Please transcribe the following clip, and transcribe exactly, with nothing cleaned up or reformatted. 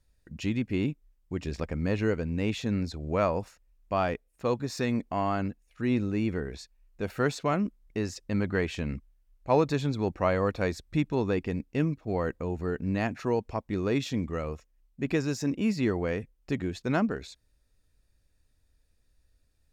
G D P, which is like a measure of a nation's wealth, by focusing on three levers. The first one is immigration. Politicians will prioritize people they can import over natural population growth because it's an easier way to goose the numbers.